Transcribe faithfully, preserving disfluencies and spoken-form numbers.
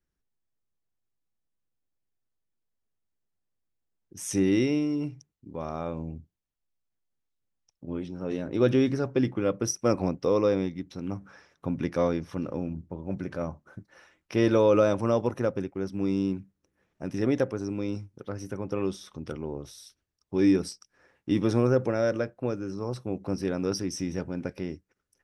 Sí, wow. Uy, no sabía. Igual yo vi que esa película, pues, bueno, como todo lo de Mel Gibson, ¿no? Complicado y fun- un poco complicado. Que lo, lo habían funado porque la película es muy antisemita, pues es muy racista contra los, contra los judíos. Y pues uno se pone a verla como desde esos ojos, como considerando eso, y sí se da cuenta que